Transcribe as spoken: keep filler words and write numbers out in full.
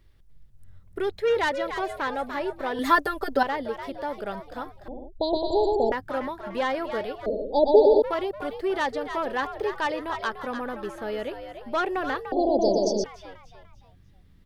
ପୃଥ୍ୱୀରାଜଙ୍କ ସାନ ଭାଇ ପ୍ରହ୍ଲାଦଙ୍କ ଦ୍ୱାରା ଲିଖିତ ଗ୍ରନ୍ଥ ପରାକ୍ରମ ବ୍ୟାୟୋଗରେ ଉପରେ ପୃଥ୍ୱୀରାଜଙ୍କ ରାତ୍ରିକାଳୀନ ଆକ୍ରମଣ ବିଷୟରେ ବର୍ଣ୍ଣନା କରାଯାଇଛି।